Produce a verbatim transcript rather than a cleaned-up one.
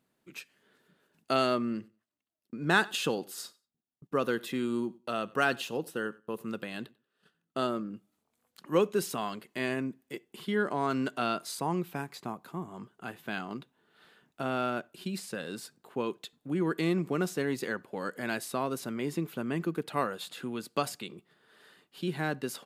huge. Um, Matt Schultz, brother to uh, Brad Schultz, they're both in the band, um, wrote this song. And it, here on uh, songfacts dot com, I found, uh, he says, quote, "We were in Buenos Aires airport and I saw this amazing flamenco guitarist who was busking. He had this